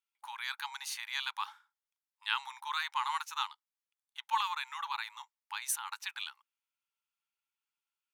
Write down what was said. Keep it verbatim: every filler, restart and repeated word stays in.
Courier company ശരിയല്ലപ്പാ. ഞാൻ മുൻകൂറായി പണമടച്ചതാണ്. ഇപ്പോൾ അവർ എന്നോട് പറയുന്നു പൈസ അടച്ചിട്ടില്ലെന്ന്.